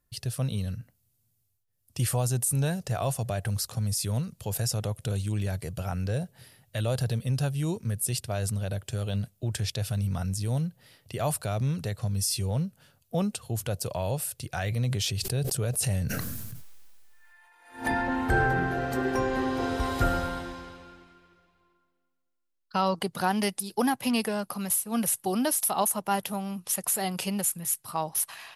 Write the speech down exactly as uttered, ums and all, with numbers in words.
von Ihnen. Die Vorsitzende der Aufarbeitungskommission, Professor Doktor Julia Gebrande, erläutert im Interview mit Sichtweisen-Redakteurin Ute Stefanie Mansion die Aufgaben der Kommission und ruft dazu auf, die eigene Geschichte zu erzählen. Frau Gebrande, die unabhängige Kommission des Bundes zur Aufarbeitung sexuellen Kindesmissbrauchs